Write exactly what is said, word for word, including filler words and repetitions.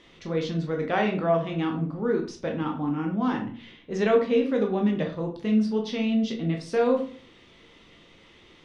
situations where the guy and girl hang out in groups but not one-on-one? Is it okay for the woman to hope things will change? And if so,